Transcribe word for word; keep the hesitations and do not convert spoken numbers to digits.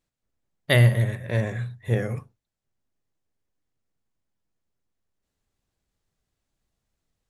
À à à, hiểu.